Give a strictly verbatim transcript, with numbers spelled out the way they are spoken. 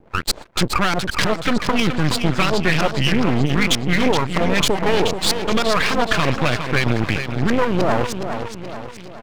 To craft custom solutions designed to help you reach your financial goals, no matter how complex they may be. Real wealth